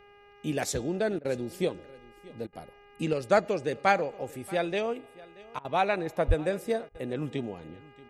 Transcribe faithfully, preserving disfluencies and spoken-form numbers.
y la segunda en reducción del paro. Y los datos de paro oficial de hoy avalan esta tendencia en el último año.